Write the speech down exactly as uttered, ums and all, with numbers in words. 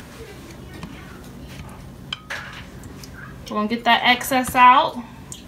We're gonna get that excess out.